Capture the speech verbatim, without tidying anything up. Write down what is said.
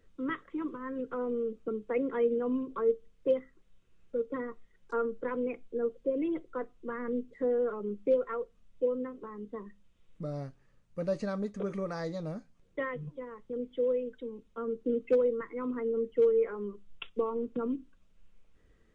ម៉ាក់ខ្ញុំបានអឺសំពេញឲ្យខ្ញុំឲ្យផ្ទះព្រោះថាអឺប្រាំនាក់នៅផ្ទះនេះគាត់បានធ្វើអឺ fill out form នឹងបានចាបាទប៉ុន្តែឆ្នាំនេះធ្វើខ្លួនឯងណាចាចាខ្ញុំជួយអឺខ្ញុំជួយម៉ាក់ខ្ញុំហើយខ្ញុំជួយអឺបងខ្ញុំ